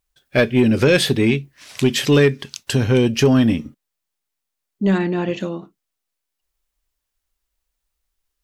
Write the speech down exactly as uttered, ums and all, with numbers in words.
at university which led to her joining? No, not at all.